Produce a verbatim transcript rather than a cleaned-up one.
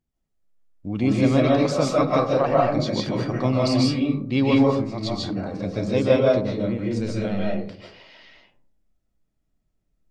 وليه الزمالك اصلا حتى فرح ما كانش موافق الحكام المصريين، ليه وافق في الماتش النهائي؟ فانت ازاي بقى بتبقى جماهير زي الزمالك؟